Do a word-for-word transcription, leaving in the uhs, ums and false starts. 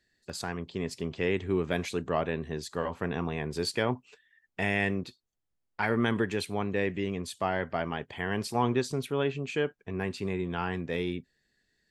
Simon Keenan Kincaid, who eventually brought in his girlfriend, Emily Ann Zisco. And I remember just one day being inspired by my parents' long distance relationship. In nineteen eighty-nine, they